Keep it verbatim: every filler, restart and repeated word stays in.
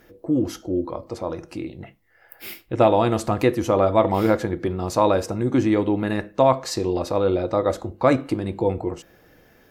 kuusi kuukautta salit kiinni. Ja täällä on ainoastaan ketjusaleja, varmaan yhdeksänkymmentä pinnaa saleista. Nykyisin joutuu menemään taksilla salille ja takaisin, kun kaikki meni konkurssiin.